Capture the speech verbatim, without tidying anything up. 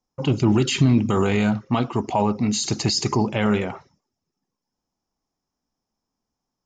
Part of the Richmond-Berea Micropolitan Statistical Area.